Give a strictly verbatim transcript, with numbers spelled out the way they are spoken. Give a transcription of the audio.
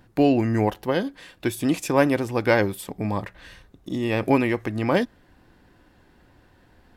полумертвая, то есть у них тела не разлагаются, у Мар. И он ее поднимает.